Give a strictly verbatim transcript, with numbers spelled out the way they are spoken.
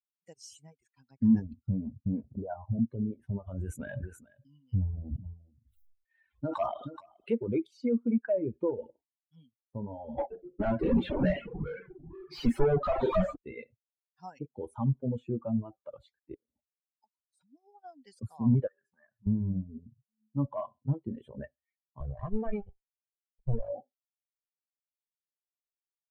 たりしないです考え方、うんうんうん、いや本当にそんな感じですねですね、うんうん、なんかなんか結構歴史を振り返ると、うん、そのなんて言うんでしょうね、思想家とかって、はい、結構散歩の習慣があったらしくて、あ、そうなんですか。そうみたいですね。うん。なんかなんて言うんでしょうね、あのあんまりその